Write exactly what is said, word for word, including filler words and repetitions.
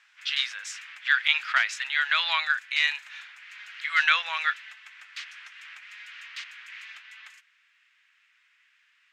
Jesus. You're in Christ, and you're no longer in, you are no longer...